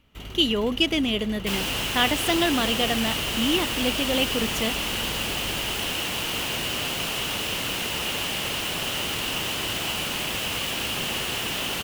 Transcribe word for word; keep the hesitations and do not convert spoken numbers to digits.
ക്ക് യോഗ്യത നേടുന്നതിന് തടസ്സങ്ങൾ മറികടന്ന ഈ അത്ലറ്റുകളെക്കുറിച്ച്